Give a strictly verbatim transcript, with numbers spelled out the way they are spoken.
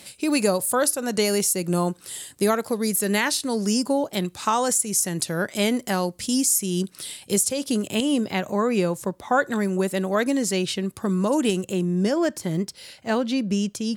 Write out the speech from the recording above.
Here we go. First on the Daily Signal, the article reads, the National Legal and Policy Center, N L P C, is taking aim at Oreo for partnering with an organization promoting a militant L G B T